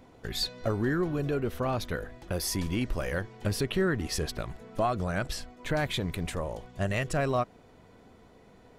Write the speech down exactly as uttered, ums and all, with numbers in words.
a rear window defroster, a C D player, a security system, fog lamps, traction control, an anti-lock